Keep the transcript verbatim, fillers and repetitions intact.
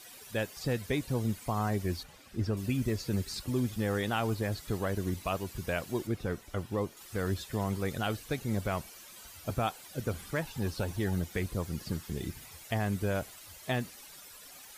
that said Beethoven five is is elitist and exclusionary, and I was asked to write a rebuttal to that, which I, I wrote very strongly. And I was thinking about about the freshness I hear in a Beethoven symphony, and uh, and